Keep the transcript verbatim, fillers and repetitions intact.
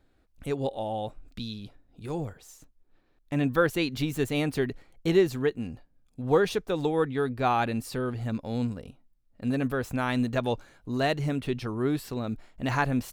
it will all be yours. And in verse eight, Jesus answered, "It is written, worship the Lord your God and serve him only." And then in verse nine, the devil led him to Jerusalem and had him